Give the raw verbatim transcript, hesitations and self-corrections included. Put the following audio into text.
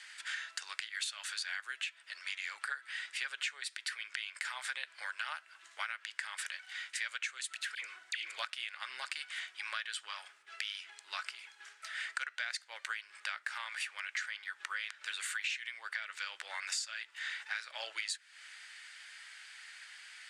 to look at yourself as average and mediocre. If you have a choice between being confident or not, why not be confident? If you have a choice between being lucky and unlucky, you might as well be lucky. Go to basketball brain dot com if you want to train your brain. There's a free shooting workout available on the site. As always,